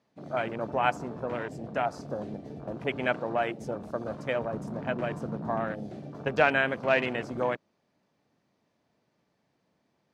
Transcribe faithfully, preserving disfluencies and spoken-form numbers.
uh, you know, blasting pillars and dust and, and picking up the lights of, from the taillights and the headlights of the car, and the dynamic lighting as you go in.